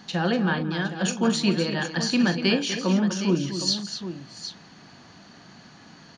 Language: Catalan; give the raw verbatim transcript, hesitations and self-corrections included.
Alemanya es considera a si mateix com un suís.